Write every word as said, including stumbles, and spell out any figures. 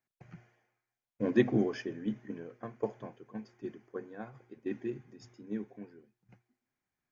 On découvre chez lui une importante quantité de poignards et d'épées destinés aux conjurés.